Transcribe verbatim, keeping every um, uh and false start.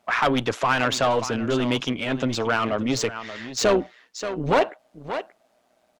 how we define ourselves and really making anthems around our music. So, so what what